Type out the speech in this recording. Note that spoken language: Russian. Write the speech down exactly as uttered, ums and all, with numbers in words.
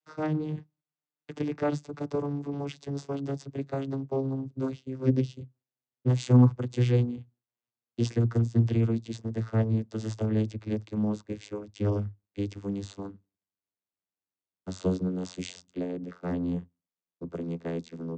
Дыхание – это лекарство, которым вы можете наслаждаться при каждом полном вдохе и выдохе на всем их протяжении. Если вы концентрируетесь на дыхании, то заставляете клетки мозга и всего тела петь в унисон. Осознанно осуществляя дыхание, вы проникаете внутрь